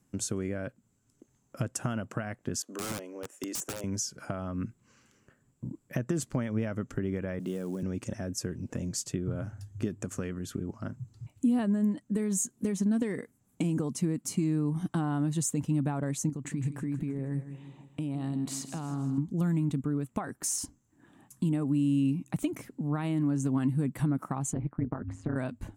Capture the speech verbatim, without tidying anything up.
So we got a ton of practice brewing with these things. Um, at this point, we have a pretty good idea when we can add certain things to uh, get the flavors we want. Yeah, and then there's there's another angle to it too. Um, I was just thinking about our single tree hickory beer and um, learning to brew with barks. You know, we, I think Ryan was the one who had come across a hickory bark syrup